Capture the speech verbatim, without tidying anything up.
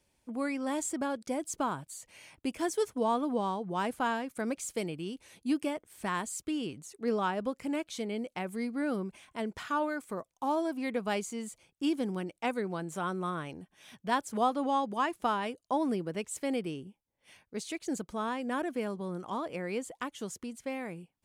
Worry less about dead spots. Because with wall-to-wall Wi-Fi from Xfinity, you get fast speeds, reliable connection in every room, and power for all of your devices, even when everyone's online. That's wall-to-wall Wi-Fi only with Xfinity. Restrictions apply, not available in all areas. Actual speeds vary.